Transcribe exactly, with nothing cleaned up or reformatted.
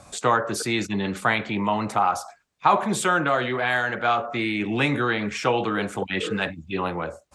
start the season in Frankie Montas. How concerned are you, Aaron, about the lingering shoulder inflammation that he's dealing with?